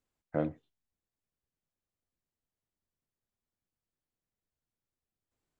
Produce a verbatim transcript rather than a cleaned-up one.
حلو.